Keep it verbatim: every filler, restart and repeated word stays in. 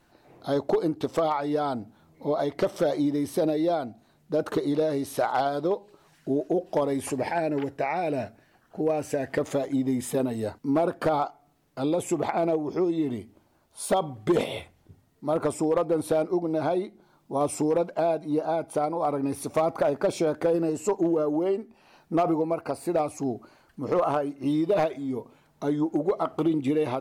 ay ku intifaacayaan oo ay ka faa'iideysanayaan dadka ilaahay sacaado uu u qoray subxaanahu wa tacaala kuwaasaa ka faa'iideysanaya marka Allah subxaanahu wuxuu yidhi sabbix marka suuradan saan ognahay waa suurad aad iyo aad saan u aragnay sifaadka ay ka sheekaynayso u waaweyn nabigu marka sidaasuu muxuu ahay ciidaha iyo ayuu ugu aqrin jiray